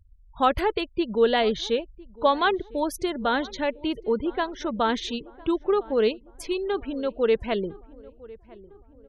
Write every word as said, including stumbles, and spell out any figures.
হঠাৎ একটি গোলা এসে কমান্ড পোস্টের বাঁশঝাড়টির অধিকাংশ বাঁশই টুকরো করে ছিন্ন ভিন্ন করে ফেলে।